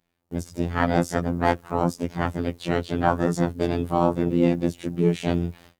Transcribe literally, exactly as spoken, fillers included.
Mister Hanna said the Red Cross, the Catholic Church and others have been involved in the aid distribution.